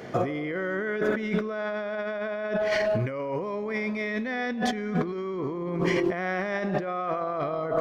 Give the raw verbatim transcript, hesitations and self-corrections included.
the earth be glad, knowing an end to gloom and dark.